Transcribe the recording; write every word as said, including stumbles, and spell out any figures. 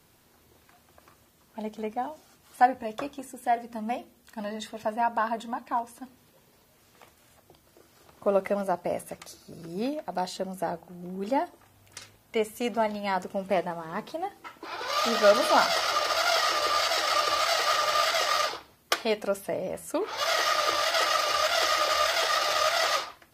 Olha que legal. Sabe pra que que isso serve também? Quando a gente for fazer a barra de uma calça. Colocamos a peça aqui, abaixamos a agulha, tecido alinhado com o pé da máquina e vamos lá. Retrocesso.